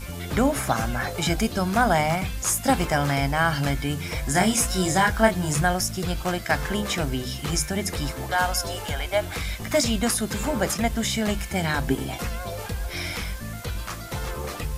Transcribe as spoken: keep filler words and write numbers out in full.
Doufám, že tyto malé, stravitelné náhledy zajistí základní znalosti několika klíčových historických událostí i lidem, kteří dosud vůbec netušili, která by je.